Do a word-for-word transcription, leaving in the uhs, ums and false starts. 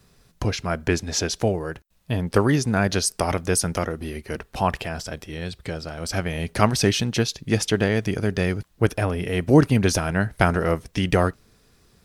push my businesses forward. And the reason I just thought of this and thought it would be a good podcast idea is because I was having a conversation just yesterday, the other day, with, with Ellie, a board game designer, founder of The Dark